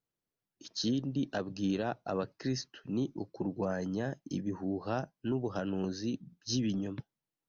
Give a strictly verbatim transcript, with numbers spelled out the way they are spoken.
Ikindi abwira abakristu ni ukurwanya ibihuha n'ubuhanuzi by'ibinyoma